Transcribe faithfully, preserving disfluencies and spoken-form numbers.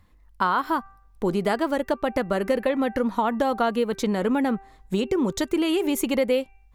ஆஹா, புதிதாக வறுக்கப்பட்ட பர்கர்கள் மற்றும் hot dog ஆகியவற்றின் நறுமணம் வீட்டு முற்றத்திலேயே வீசுகிறதே